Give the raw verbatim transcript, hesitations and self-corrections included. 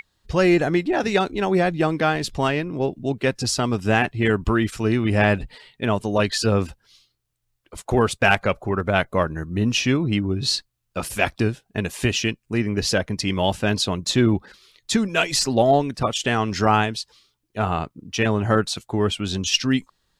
played. I mean, yeah, the young, you know, we had young guys playing. We'll we'll get to some of that here briefly. We had, you know, the likes of, of course, backup quarterback Gardner Minshew. He was effective and efficient, leading the second team offense on two two nice long touchdown drives. Uh, Jalen Hurts, of course, was in streak